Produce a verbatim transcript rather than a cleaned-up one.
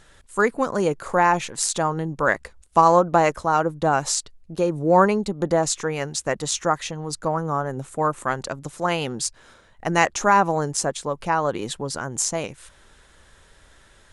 Frequently a crash of stone and brick, followed by a cloud of dust, gave warning to pedestrians that destruction was going on in the forefront of the flames, and that travel in such localities was unsafe.